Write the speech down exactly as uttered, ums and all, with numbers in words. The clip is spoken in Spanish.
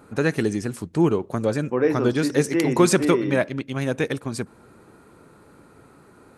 pantalla que les dice el futuro. Cuando hacen, Por eso, cuando sí, ellos, sí, es un sí, sí, concepto, mira, sí. im- imagínate el concepto